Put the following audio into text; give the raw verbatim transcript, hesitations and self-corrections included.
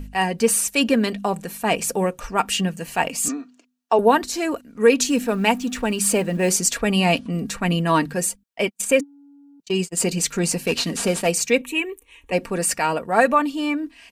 a disfigurement of the face or a corruption of the face. Mm. I want to read to you from Matthew twenty-seven, verses twenty-eight and twenty-nine, because it says Jesus at his crucifixion, it says they stripped him, they put a scarlet robe on him,